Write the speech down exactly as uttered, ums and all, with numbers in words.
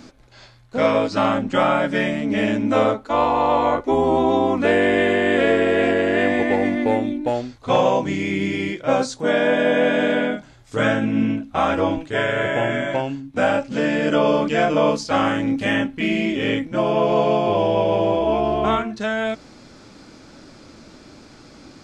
'Cause I'm driving in the carpool lane. Call me a square friend, I don't care. That little yellow sign can't be ignored.